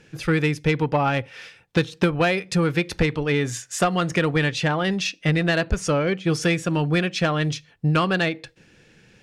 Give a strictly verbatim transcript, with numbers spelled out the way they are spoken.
through these people by the the way to evict people is someone's going to win a challenge, and in that episode you'll see someone win a challenge, nominate